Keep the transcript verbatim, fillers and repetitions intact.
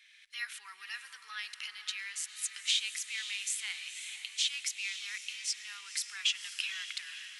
Therefore, whatever the blind panegyrists of Shakespeare may say, in Shakespeare there is no expression of character.